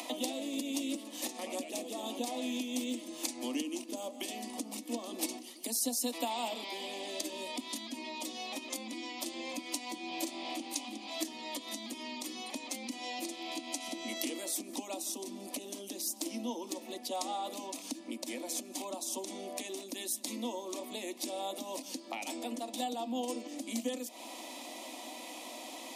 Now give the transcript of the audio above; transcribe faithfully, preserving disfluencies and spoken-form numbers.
Ay, ay, ay, ay, ay, ay, morenita, ven junto a mí, que se hace tarde. Mi tierra es un corazón que el destino lo ha flechado. Mi tierra es un corazón que el destino lo ha flechado para cantarle al amor y ver...